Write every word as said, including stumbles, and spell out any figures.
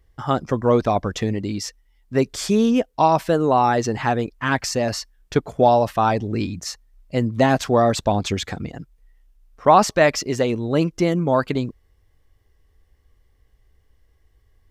hunt for growth opportunities. The key often lies in having access to qualified leads, and that's where our sponsors come in. Prospects is a LinkedIn marketing